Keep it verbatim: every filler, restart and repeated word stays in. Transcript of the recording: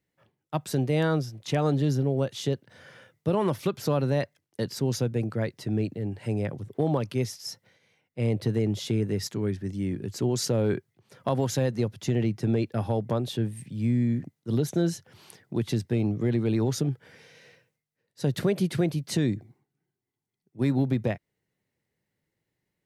ups and downs and challenges and all that shit. But on the flip side of that, it's also been great to meet and hang out with all my guests and to then share their stories with you. It's also, I've also had the opportunity to meet a whole bunch of you, the listeners, which has been really, really awesome. So twenty twenty-two, we will be back.